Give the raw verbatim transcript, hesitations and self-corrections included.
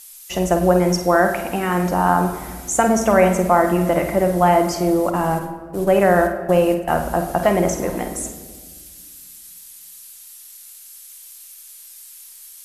of women's work, and um, some historians have argued that it could have led to a later wave of, of, of feminist movements.